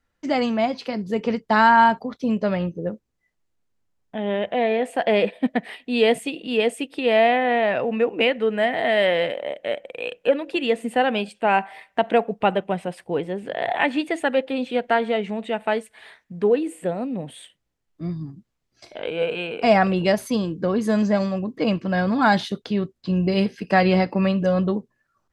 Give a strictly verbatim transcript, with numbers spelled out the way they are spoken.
derem match, quer dizer que ele tá curtindo também, entendeu? É, é essa é e esse e esse que é o meu medo, né? É- é- é- eu não queria, sinceramente, estar tá, tá preocupada com essas coisas. É, A gente sabe que a gente já tá já junto já faz dois anos. Uhum. É, É, é, amiga, assim, dois anos é um longo tempo, né? Eu não acho que o Tinder ficaria recomendando